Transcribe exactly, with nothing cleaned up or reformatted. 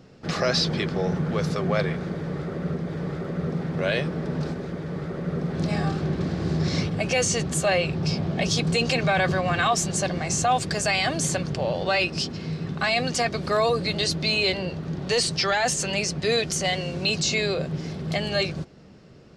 impress people with the wedding, right? Yeah. I guess it's like, I keep thinking about everyone else instead of myself, because I am simple. Like, I am the type of girl who can just be in this dress and these boots and meet you in the